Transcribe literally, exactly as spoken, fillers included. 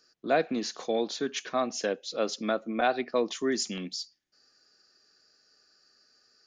Leibniz called such concepts as mathematical truisms.